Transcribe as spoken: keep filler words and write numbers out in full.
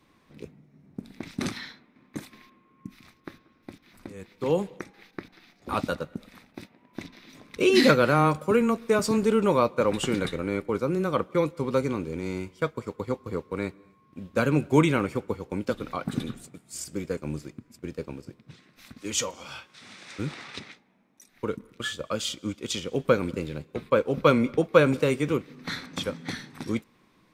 えっと、あったあったあった。エイだから、これに乗って遊んでるのがあったら面白いんだけどね。これ残念ながらぴょんって飛ぶだけなんだよね。ひゃっこひょっこひょっこひょっこね。誰もゴリラのひょっこひょっこ見たくない。あ、ちょっと滑りたいかむずい。滑りたいかむずい。よいしょ。んこれ、もしかしたら足浮いて、違う違う、おっぱいが見たいんじゃない。おっぱい、おっぱい、おっぱいは見たいけど、違う。浮いて。